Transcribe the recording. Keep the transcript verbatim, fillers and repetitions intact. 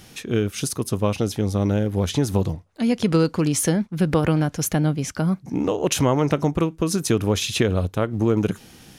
wszystko, co ważne, związane właśnie z wodą. A jakie były kulisy wyboru na to stanowisko? No, otrzymałem taką propozycję od właściciela, tak? Byłem dyrektorem